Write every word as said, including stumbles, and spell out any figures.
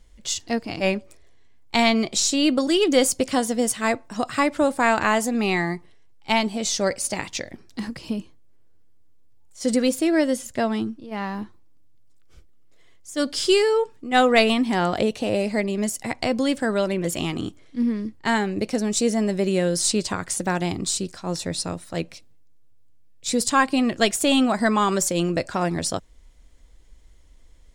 Okay. okay. And she believed this because of his high high profile as a mayor and his short stature. Okay. So do we see where this is going? Yeah. So Q, No Ray and Hill, a k a her name is, I believe her real name is Annie. Mm-hmm. Um, because when she's in the videos, she talks about it and she calls herself like, she was talking, like saying what her mom was saying, but calling herself.